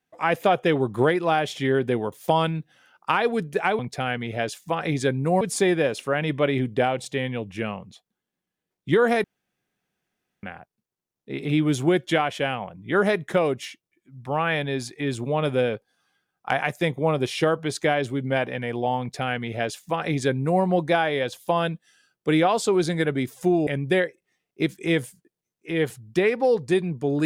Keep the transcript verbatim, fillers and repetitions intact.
I thought they were great last year. They were fun. I would, I would time he has fun. He's a norm. I would say this for anybody who doubts Daniel Jones. Your head, Matt, he was with Josh Allen. Your head coach, Brian, is is one of the, I, I think one of the sharpest guys we've met in a long time. He has fun. He's a normal guy. He has fun, but he also isn't going to be fooled. And there, if if if Daboll didn't believe